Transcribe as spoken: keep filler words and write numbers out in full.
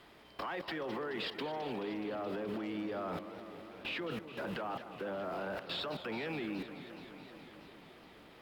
I feel very strongly uh, that we uh, should adopt uh, something in the